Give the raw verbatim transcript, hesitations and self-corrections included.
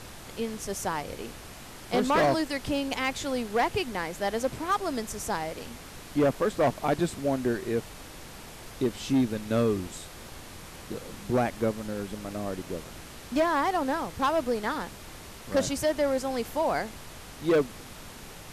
in society. And Martin off, Luther King actually recognized that as a problem in society. Yeah, first off, I just wonder if if she even knows the black governor is a minority governor. Yeah, I don't know. Probably not. Because right. she said there was only four. Yeah,